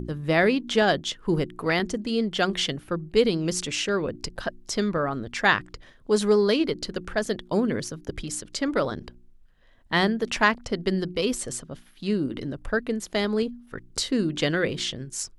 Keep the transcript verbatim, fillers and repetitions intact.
The very judge who had granted the injunction forbidding Mister Sherwood to cut timber on the tract was related to the present owners of the piece of timberland, and the tract had been the basis of a feud in the Perkins family for two generations.